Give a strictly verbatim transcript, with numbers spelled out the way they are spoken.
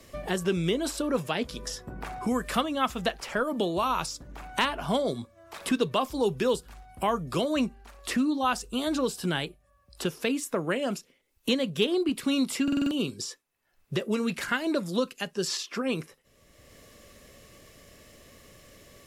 as the Minnesota Vikings, who are coming off of that terrible loss at home to the Buffalo Bills, are going to Los Angeles tonight to face the Rams in a game between two teams that when we kind of look at the strength